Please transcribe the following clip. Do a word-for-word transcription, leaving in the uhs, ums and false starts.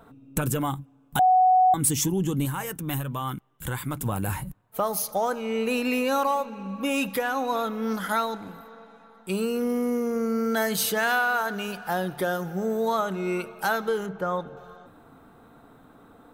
तर्जमा, नाम से शुरू जो निहायत मेहरबान रहमत वाला है। फस्सल्लि लिरब्बिका वन्हर इन्न शानिअका हुवल अबतर।